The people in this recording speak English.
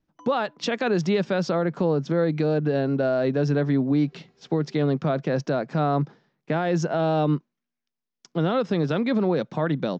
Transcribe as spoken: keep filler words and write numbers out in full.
But check out his D F S article. It's very good, and uh, he does it every week. sports gambling podcast dot com. Guys, um, another thing is I'm giving away a party belt